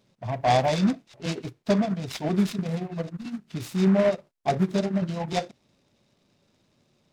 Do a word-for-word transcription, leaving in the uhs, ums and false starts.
මහා පාරායින ඒ එක්තම මේ සෝදිසි මෙහෙයුම් වලදී කිසිම අධිකරණ නියෝගයක්